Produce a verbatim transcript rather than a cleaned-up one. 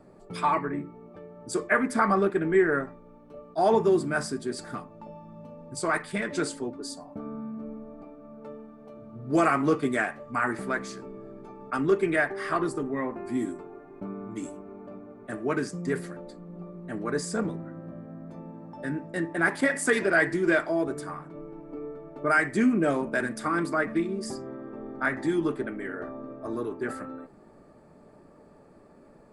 poverty. And so every time I look in the mirror, all of those messages come. And so I can't just focus on what I'm looking at, my reflection. I'm looking at how does the world view me, and what is different and what is similar. And, and, and I can't say that I do that all the time, but I do know that in times like these, I do look in the mirror a little differently.